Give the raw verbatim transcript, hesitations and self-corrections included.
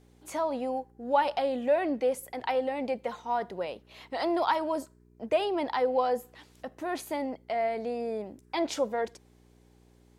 tell you why I learned this, and I learned it the hard way. لأنه I was دايما I was a person uh, introvert.